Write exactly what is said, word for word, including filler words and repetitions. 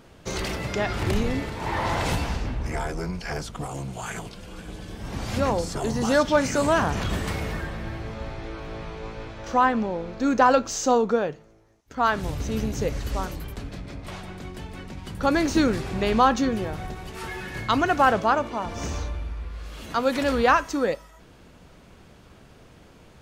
Get in. The island has grown wild. Yo, so is the zero point still there? Primal. Dude, that looks so good. Primal. Season six. Primal. Coming soon. Neymar Junior I'm gonna buy the battle pass. And we're gonna react to it.